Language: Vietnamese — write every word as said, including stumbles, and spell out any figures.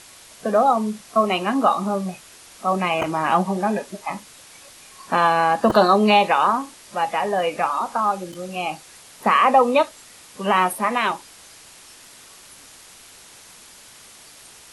Tôi đố ông câu này ngắn gọn hơn nè. Câu này mà ông không đoán được nữa. À, tôi cần ông nghe rõ và trả lời rõ to dùm tôi nghe. Xã đông nhất là xã nào?